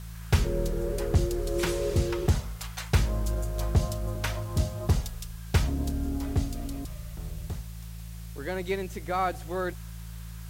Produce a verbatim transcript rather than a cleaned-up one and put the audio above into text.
We're going to get into God's Word.